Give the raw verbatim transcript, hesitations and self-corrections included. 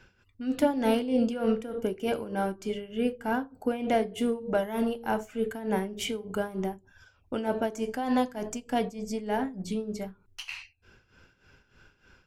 Mto Naili ndio mto pekee unaotiririka kwenda juu barani Afrika na nchi Uganda. Unapatikana katika jiji la Jinja.